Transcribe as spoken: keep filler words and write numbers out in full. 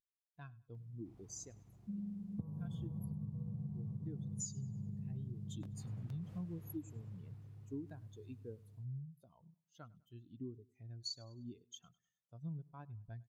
大东路的巷子里，它是民国六十七年开业至今，已经超过四十五年，主打着一个从早上就是一路的开到宵夜场。早上的八点半